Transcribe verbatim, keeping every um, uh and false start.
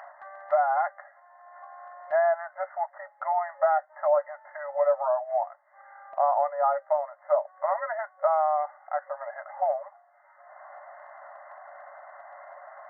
back, and it just will keep going back till I get to whatever I want uh, on the iPhone itself. But I'm going to hit, uh, actually I'm going to hit home.